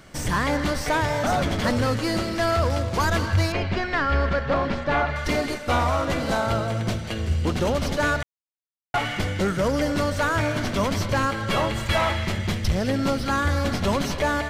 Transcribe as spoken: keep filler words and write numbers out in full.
Sign no sign, I know you know what I'm thinking of, but don't stop till you fall in love. Well, don't stop rolling those eyes, don't stop, don't stop telling those lies, don't stop.